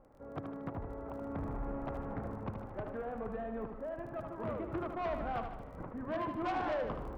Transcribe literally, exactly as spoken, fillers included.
Got your ammo, Daniel. Stand it up the road. Get to the farmhouse. Be ready to engage.